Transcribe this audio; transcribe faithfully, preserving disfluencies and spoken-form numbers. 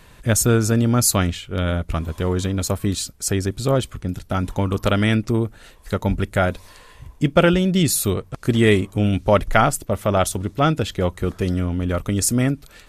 essas animações. Uh, pronto, até hoje ainda só fiz seis episódios, porque entretanto com o doutoramento fica complicado. E para além disso, criei um podcast para falar sobre plantas, que é o que eu tenho melhor conhecimento.